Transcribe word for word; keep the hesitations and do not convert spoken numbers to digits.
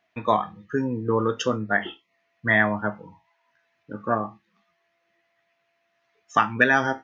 ก่อนเพิ่งโดนรถชนไปแมวครับผมแล้วก็ฝังไปแล้วครับ